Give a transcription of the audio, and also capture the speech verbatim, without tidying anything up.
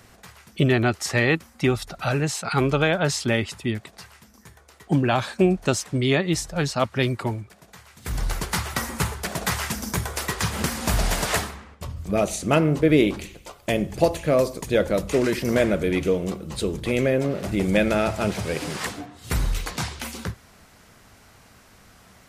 In einer Zeit, die oft alles andere als leicht wirkt. Um Lachen, das mehr ist als Ablenkung. Was Mann bewegt. Ein Podcast der katholischen Männerbewegung zu Themen, die Männer ansprechen.